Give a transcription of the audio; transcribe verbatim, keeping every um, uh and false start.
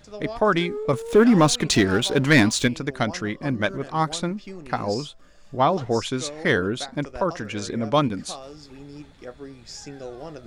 A party of thirty musketeers advanced into the country and met with oxen, cows, wild horses, hares, and partridges in abundance.